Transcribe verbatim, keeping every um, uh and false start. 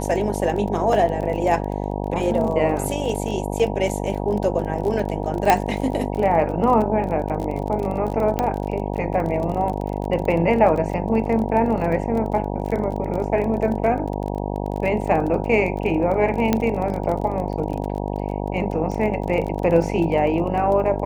salimos a la misma hora de la realidad. Pero ah, sí, sí, siempre es, es junto con alguno te encontrás. Claro, no, es verdad también. Cuando uno trota, este, también uno, depende de la hora. Si es muy temprano, una vez se me, se me ocurrió salir muy temprano, pensando que, que iba a haber gente y no, yo estaba como solito. Entonces, de, pero sí, ya hay una hora